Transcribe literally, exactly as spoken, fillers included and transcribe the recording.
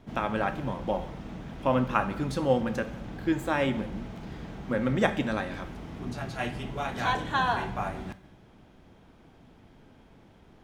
ตามเวลาที่หมอบอกพอมันผ่านไปครึ่งชั่วโมงมันจะขึ้นไส้เหมือนเหมือนมันไม่อยากกินอะไรครับคุณชันชัยคิดว่ายาที่ผมให้ไป